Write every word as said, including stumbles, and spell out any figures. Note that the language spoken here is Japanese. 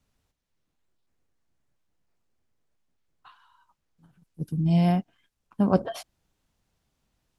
なるほどね。私、